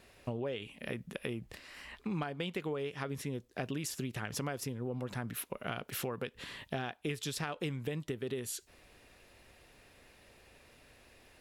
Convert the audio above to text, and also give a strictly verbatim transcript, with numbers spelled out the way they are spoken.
way. I, I, my main takeaway, having seen it at least three times, I might have seen it one more time before, uh, before, but uh, is just how inventive it is.